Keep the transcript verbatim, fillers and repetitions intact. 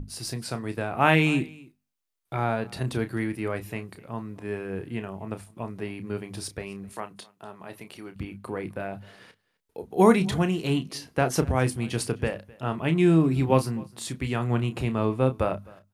succinct summary there. I uh, tend to agree with you. I think on the you know on the on the moving to Spain front, um, I think he would be great there. Already twenty-eight. That surprised me just a bit. Um, I knew he wasn't super young when he came over, but